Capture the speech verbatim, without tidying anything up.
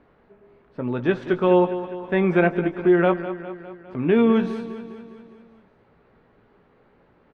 Some logistical things that have to be cleared up, some news,